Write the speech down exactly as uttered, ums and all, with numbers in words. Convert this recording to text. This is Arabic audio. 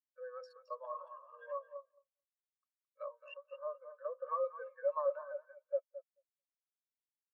بيمثل طبعا هو لو مش هانتر هانتر هانتر هانتر ده معناها إن أنت